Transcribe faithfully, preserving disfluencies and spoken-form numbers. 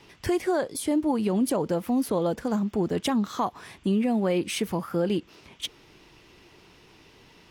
推特宣布永久地封锁了特朗普的账号，您认为是否合理？